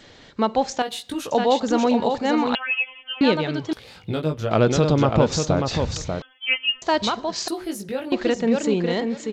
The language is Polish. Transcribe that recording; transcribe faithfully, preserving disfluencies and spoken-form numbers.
ma powstać tuż obok, za moim oknem, a nie wiem. No dobrze, ale co to ma powstać? Ma powstać suchy zbiornik retencyjny,